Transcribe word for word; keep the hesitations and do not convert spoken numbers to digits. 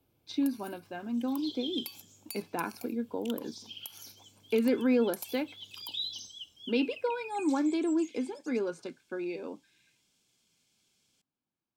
Choose one of them and go on a date, if that's what your goal is. Is it realistic? Maybe going on one date a week isn't realistic for you.